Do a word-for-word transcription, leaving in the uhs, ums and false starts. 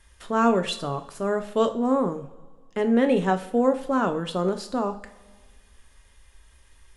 Flower stalks are a foot long, and many have four flowers on a stalk.